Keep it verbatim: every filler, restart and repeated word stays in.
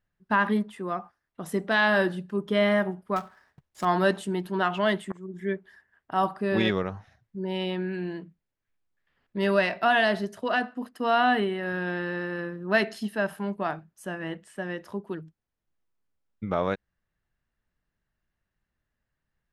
pari, tu vois. Genre, c'est pas euh, du poker ou quoi. C'est en mode, tu mets ton argent et tu joues le jeu. Alors Oui, que, voilà. mais, hum, mais ouais, oh là là, j'ai trop hâte pour toi et euh, ouais, kiffe à fond, quoi. Ça va être, ça va être trop cool. Bah ouais.